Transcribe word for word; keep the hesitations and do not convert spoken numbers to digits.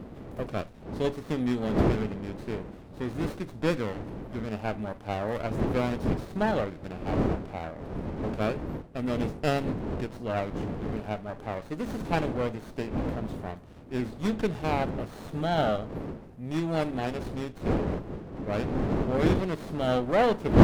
Okay, so let's assume mu one is bigger than mu two. So as this gets bigger, you're going to have more power. As the variance gets smaller, you're going to have more power. Okay? And then as n gets large, you're going to have more power. So this is kind of where this statement comes from, is you can have a small mu one minus mu two, right? Or even a small relatively